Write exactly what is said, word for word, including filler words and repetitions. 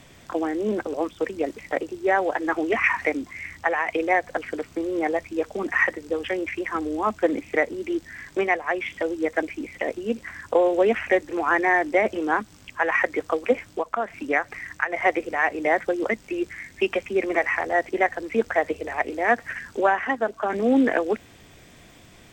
قوانين العنصرية الإسرائيلية، وأنه يحرم العائلات الفلسطينية التي يكون أحد الزوجين فيها مواطن إسرائيلي من العيش سوية في إسرائيل، ويفرض معاناة دائمة على حد قوله وقاسية على هذه العائلات، ويؤدي في كثير من الحالات إلى تمزيق هذه العائلات. وهذا القانون